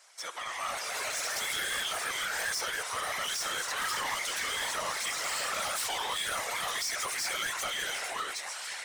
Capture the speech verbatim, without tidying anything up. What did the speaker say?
sea Panamá, tendré las reuniones necesarias para analizar esto en este momento. Estoy dedicado aquí al foro y a una visita oficial a Italia el jueves.